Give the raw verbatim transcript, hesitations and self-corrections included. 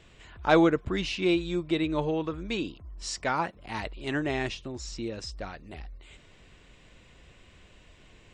I would appreciate you getting a hold of me, Scott at international c s dot net.